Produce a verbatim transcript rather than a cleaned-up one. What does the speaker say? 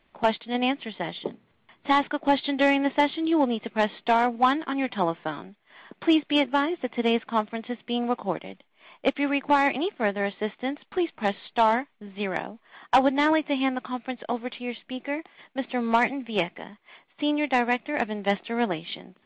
question and answer session. To ask a question during the session, you will need to press star one on your telephone. Please be advised that today's conference is being recorded. If you require any further assistance, please press star zero. I would now like to hand the conference over to your speaker, Mister Martin Viecha, Senior Director of Investor Relations.